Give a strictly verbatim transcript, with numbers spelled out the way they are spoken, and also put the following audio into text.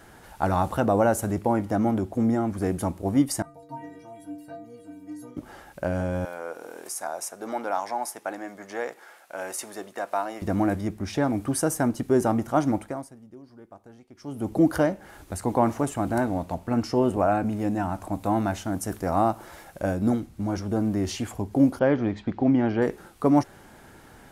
Alors après, bah voilà, ça dépend évidemment de combien vous avez besoin pour vivre. C'est important, il y a des gens, ils ont une famille, ils ont une maison. Euh, ça, ça demande de l'argent, ce n'est pas les mêmes budgets. Euh, si vous habitez à Paris, évidemment, la vie est plus chère. Donc tout ça, c'est un petit peu les arbitrages. Mais en tout cas, dans cette vidéo, je voulais partager quelque chose de concret. Parce qu'encore une fois, sur Internet, on entend plein de choses. Voilà, millionnaire à trente ans, machin, et cetera. Euh, non, moi, je vous donne des chiffres concrets. Je vous explique combien j'ai, comment je...